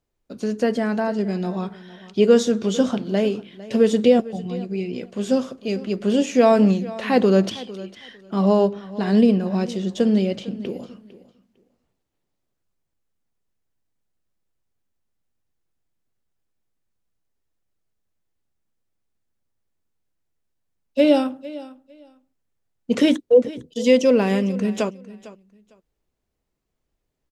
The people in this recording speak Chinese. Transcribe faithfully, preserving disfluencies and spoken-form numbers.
在在加拿大这边的话，一个是不是很累，特别是电工啊，也也也不是很也也不是需要你太多的体力，然后蓝领的话，其实挣的也挺多的。可以啊，你可以直接就来啊，你可以找。